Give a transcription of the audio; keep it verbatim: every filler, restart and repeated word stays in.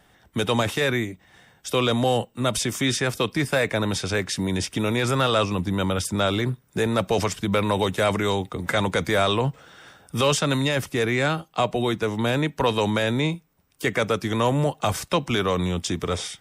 με το μαχαίρι στο λαιμό να ψηφίσει αυτό, τι θα έκανε μέσα σε έξι μήνες? Οι κοινωνίες δεν αλλάζουν από τη μια μέρα στην άλλη. Δεν είναι απόφαση που την παίρνω εγώ και αύριο κάνω κάτι άλλο. Δώσανε μια ευκαιρία, απογοητευμένη, προδομένη, και κατά τη γνώμη μου αυτό πληρώνει ο Τσίπρας.